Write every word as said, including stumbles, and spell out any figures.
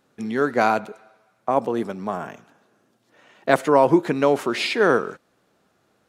in your God, I'll believe in mine. After all, who can know for sure